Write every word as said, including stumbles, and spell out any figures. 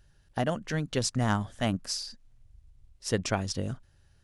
"I don't drink just now, thanks," said Trysdale.